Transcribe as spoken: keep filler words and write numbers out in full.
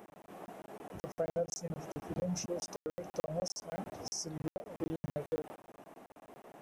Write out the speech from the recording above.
The final scene of the film shows Terry Thomas and Sylvia reunited.